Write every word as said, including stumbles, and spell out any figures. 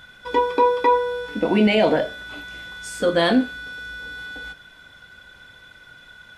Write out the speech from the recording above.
But we nailed it. So then